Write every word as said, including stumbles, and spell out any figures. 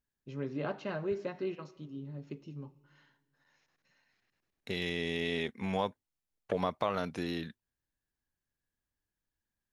Et je me dis, ah tiens, oui, c'est intelligent ce qu'il dit, hein, effectivement. Et moi, pour ma part, l'un des